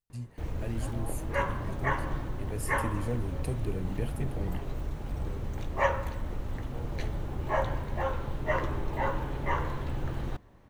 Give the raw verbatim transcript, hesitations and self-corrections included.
dit allez jouer au foot avec mes potes, et ben c'était déjà le top de la liberté pour moi.